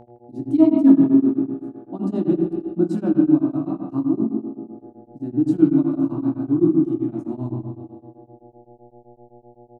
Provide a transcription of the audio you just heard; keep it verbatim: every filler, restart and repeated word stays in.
이제 띄엄띄엄 언제 며, 며칠 날 놀고 왔다가 가고 이제 며칠 놀고 왔다가 가고 약간 이런 느낌이라서